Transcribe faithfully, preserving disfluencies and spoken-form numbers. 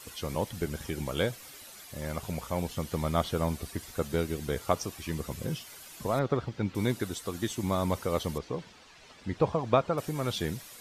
שונות במחיר מלא. אנחנו מכרנו שם את המנה שלנו, את הפיפטיקת ברגר ב-אחת עשרה תשעים וחמש. כבר אני נותן לכם את הנתונים כדי שתרגישו מה, מה קרה שם בסוף. מתוך ארבעת אלפים אנשים,